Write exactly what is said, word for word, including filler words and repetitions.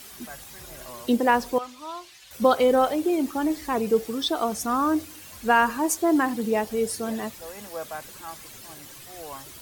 این پلتفرم‌ها با ارائه امکان خرید و فروش آسان و حذف محدودیت‌های سنتی